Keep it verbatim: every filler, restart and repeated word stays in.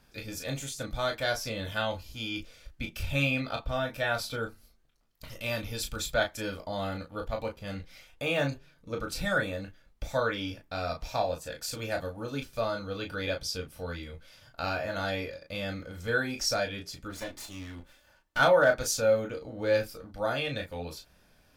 his interest in podcasting and how he became a podcaster, and his perspective on Republican and Libertarian Party uh, politics. So we have a really fun, really great episode for you. Uh, and I am very excited to present to you our episode with Brian Nichols.